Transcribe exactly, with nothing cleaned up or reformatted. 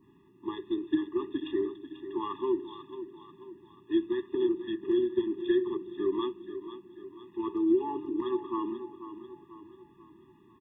My sincere gratitude to our host, His Excellency President Jacob Zuma, for the warm welcome